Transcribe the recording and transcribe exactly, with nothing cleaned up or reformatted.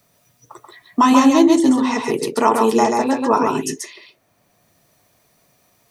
Mae angen iddyn nhw hefyd brofi lefel y gwaed